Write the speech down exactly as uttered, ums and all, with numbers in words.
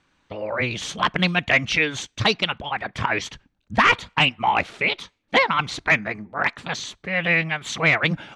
Dory slapping him at dentures, taking a bite of toast. That ain't my fit. Then I'm spending breakfast spitting and swearing